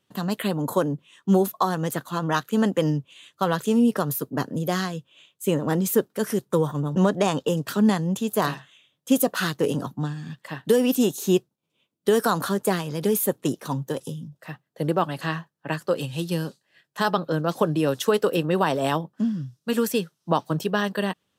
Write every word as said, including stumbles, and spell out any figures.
ทำให้ใครบางคน move on มาจากความรักที่มันเป็นความรักที่ไม่มีความสุขแบบนี้ได้สิ่งสำคัญที่สุดก็คือตัวของน้องมดแดงเองเท่านั้นที่จะที่จะพาตัวเองออกมาด้วยวิธีคิดด้วยความเข้าใจและด้วยสติของตัวเองค่ะถึงได้บอกไงคะรักตัวเองให้เยอะถ้าบังเอิญว่าคนเดียวช่วยตัวเองไม่ไหวแล้วไม่รู้สิบอกคนที่บ้านก็ได้